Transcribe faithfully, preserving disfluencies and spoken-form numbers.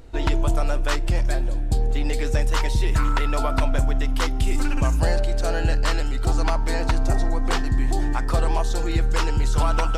Bust on a vacant, I know. These niggas ain't taking shit. They know I come back with the cake kit. My friends keep turning the enemy, cause of my bands just talk to a Bentley B. I cut them off so he offended me, so I don't